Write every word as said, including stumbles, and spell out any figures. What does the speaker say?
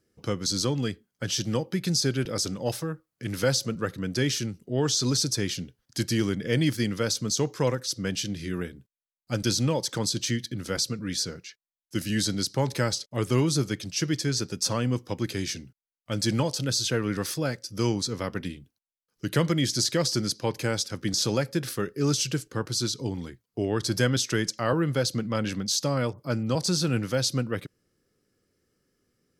purposes only and should not be considered as an offer, investment recommendation, or solicitation to deal in any of the investments or products mentioned herein, and does not constitute investment research. The views in this podcast are those of the contributors at the time of publication, and do not necessarily reflect those of Aberdeen. The companies discussed in this podcast have been selected for illustrative purposes only, or to demonstrate our investment management style and not as an investment recommendation.